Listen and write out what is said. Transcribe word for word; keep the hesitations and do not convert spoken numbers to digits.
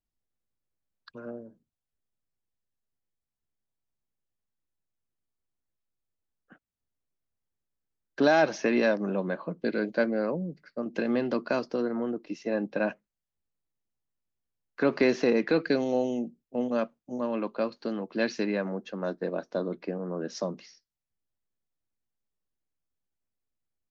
Ah, claro, sería lo mejor, pero en cambio, uh, son tremendo caos, todo el mundo quisiera entrar. Creo que ese, creo que un, un, a- un holocausto nuclear sería mucho más devastador que uno de zombies.